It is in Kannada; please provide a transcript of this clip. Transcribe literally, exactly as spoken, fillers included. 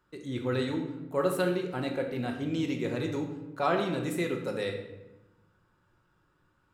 ಈ ಹೊಳೆಯು ಕೊಡಸಳ್ಳಿ ಅಣೆಕಟ್ಟಿನ ಹಿನ್ನೀರಿಗೆ ಹರಿದು ಕಾಳಿ ನದಿ ಸೇರುತ್ತದೆ.